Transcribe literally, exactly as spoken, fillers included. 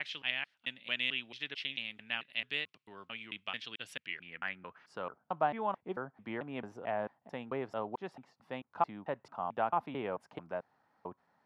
actually, I actually went in, we did a change and now a bit, or you eventually the same beer. So, if you want if your beer me is as saying waves, uh, just think to head to com dot coffee that